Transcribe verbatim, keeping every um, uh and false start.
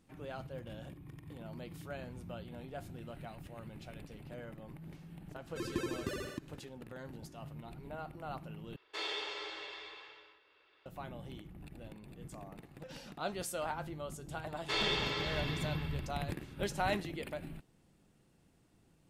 out there to, you know, make friends, but, you know, you definitely look out for them and try to take care of them. If I put you in the, put you in the berms and stuff, I'm not, I'm not, I'm not out there to lose. The final heat, then it's on. I'm just so happy most of the time. I don't even care. I'm just having a good time. There's times you get...